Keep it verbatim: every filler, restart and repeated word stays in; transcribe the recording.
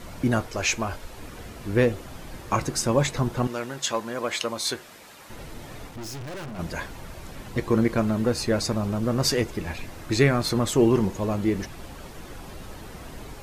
inatlaşma ve artık savaş tamtamlarının çalmaya başlaması bizi her anlamda, ekonomik anlamda, siyasal anlamda nasıl etkiler? Bize yansıması olur mu falan diye düşünüyorum.